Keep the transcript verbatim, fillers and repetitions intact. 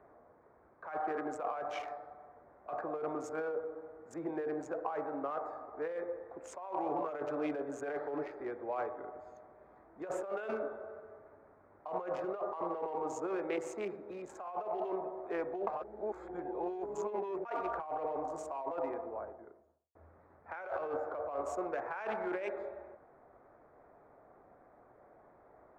Kalplerimizi aç, akıllarımızı, zihinlerimizi aydınlat ve kutsal ruhun aracılığıyla bizlere konuş diye dua ediyoruz. Yasanın amacını anlamamızı ve Mesih İsa'da bulun, e, bu uzunluğu daha iyi kavramamızı sağla diye dua ediyoruz. Her ağız kapansın ve her yürek